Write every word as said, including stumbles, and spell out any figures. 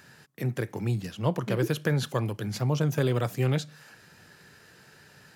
entre comillas, ¿no? Porque a veces pens- cuando pensamos en celebraciones